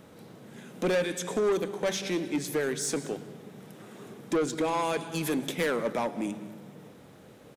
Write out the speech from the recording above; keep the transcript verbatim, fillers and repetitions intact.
But at its core, the question is very simple. Does God even care about me?